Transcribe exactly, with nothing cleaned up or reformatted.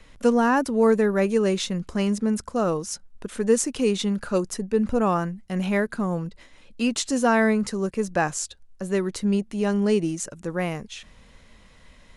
The lads wore their regulation plainsmen's clothes, but for this occasion coats had been put on and hair combed, each desiring to look his best, as they were to meet the young ladies of the ranch.